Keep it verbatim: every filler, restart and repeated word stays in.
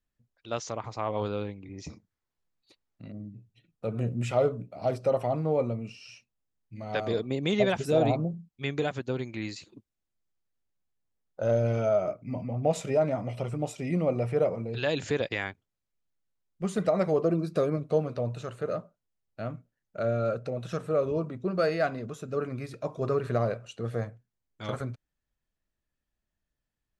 لا الصراحة صعب أوي الدوري الإنجليزي. مم. طب مش عارف، عايز تعرف عنه ولا مش طب ما مي- مين اللي عايز بيلعب في تسأل الدوري؟ عنه؟ مين بيلعب في الدوري الإنجليزي؟ آه م- م- مصر يعني محترفين مصريين ولا فرق ولا لا ايه؟ الفرق يعني. بص انت عندك، هو الدوري الانجليزي تقريبا مكون من تمنتاشر فرقه. تمام. آه ال تمنتاشر فرقه دول بيكونوا بقى ايه يعني، بص الدوري الانجليزي اقوى دوري في العالم، مش تبقى فاهم. مش اه. عارف انت